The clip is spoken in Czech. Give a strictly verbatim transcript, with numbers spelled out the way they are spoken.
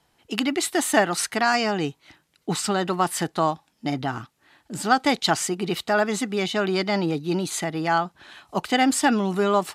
I kdybyste se rozkrájeli, usledovat se to nedá. Zlaté časy, kdy v televizi běžel jeden jediný seriál, o kterém se mluvilo v